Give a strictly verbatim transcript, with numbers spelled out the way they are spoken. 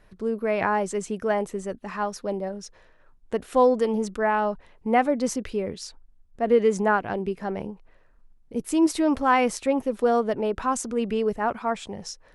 blue-gray eyes as he glances at the house windows. That fold in his brow never disappears, but it is not unbecoming. It seems to imply a strength of will that may possibly be without harshness,